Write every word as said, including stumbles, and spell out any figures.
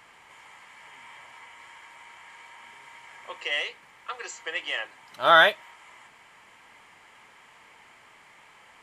Okay, I'm going to spin again. All right.